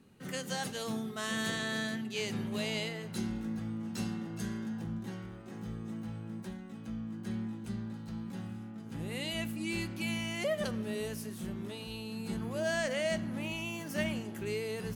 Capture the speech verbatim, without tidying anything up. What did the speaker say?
'Cause I don't mind getting wet. If you get a message from me and what it means ain't clear to